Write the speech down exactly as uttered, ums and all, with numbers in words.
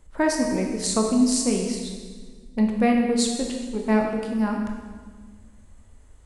Presently the sobbing ceased, and Ben whispered without looking up,